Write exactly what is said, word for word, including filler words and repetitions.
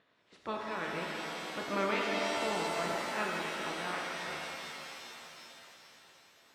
spoke Arabic, but Marie was called by the family of